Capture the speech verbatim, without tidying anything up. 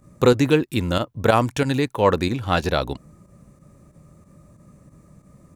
പ്രതികൾ ഇന്ന് ബ്രാംപ്ടണിലെ കോടതിയിൽ ഹാജരാകും.